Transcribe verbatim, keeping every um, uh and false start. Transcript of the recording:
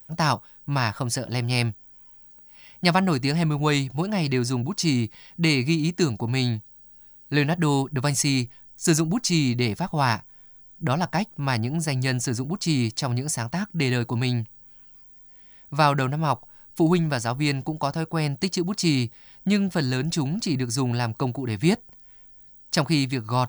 sáng tạo mà không sợ lem nhem. Nhà văn nổi tiếng Hemingway mỗi ngày đều dùng bút chì để ghi ý tưởng của mình. Leonardo da Vinci sử dụng bút chì để phác họa. Đó là cách mà những danh nhân sử dụng bút chì trong những sáng tác đề đời của mình. Vào đầu năm học, phụ huynh và giáo viên cũng có thói quen tích trữ bút chì, nhưng phần lớn chúng chỉ được dùng làm công cụ để viết. Trong khi việc gọt